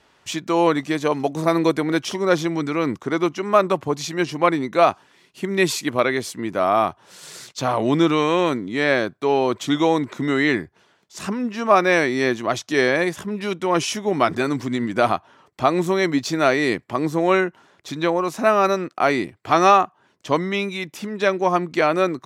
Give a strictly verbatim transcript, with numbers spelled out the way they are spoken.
혹시 또 이렇게 저 먹고 사는 것 때문에 출근하시는 분들은 그래도 좀만 더 버티시면 주말이니까 힘내시기 바라겠습니다. 자, 오늘은 예, 또 즐거운 금요일 삼 주 만에 예, 좀 아쉽게 삼 주 동안 쉬고 만나는 분입니다. 방송에 미친 아이, 방송을 진정으로 사랑하는 아이, 방아 전민기 팀장과 함께하는